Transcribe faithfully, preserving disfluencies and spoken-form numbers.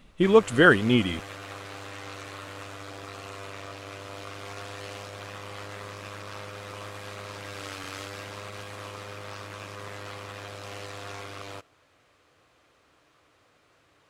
He looked very needy.